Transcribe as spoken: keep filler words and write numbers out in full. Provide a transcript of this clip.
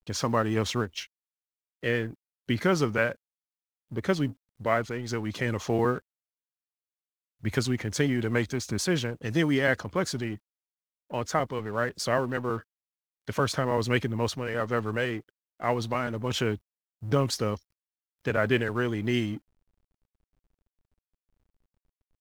get somebody else rich. And because of that, because we buy things that we can't afford, because we continue to make this decision, and then we add complexity on top of it, right? So I remember the first time I was making the most money I've ever made, I was buying a bunch of dumb stuff that I didn't really need.